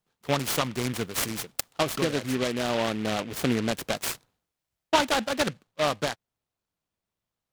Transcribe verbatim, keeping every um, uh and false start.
twenty-some games of the season. How scared are you right now on uh, with some of your Mets bets? Well, I got, I got a uh, bet.